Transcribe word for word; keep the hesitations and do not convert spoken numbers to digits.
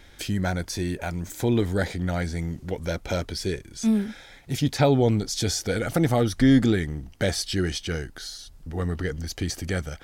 humanity and full of recognising what their purpose is. Mm. If you tell one that's just... Funny, if I was Googling best Jewish jokes when we were getting this piece together,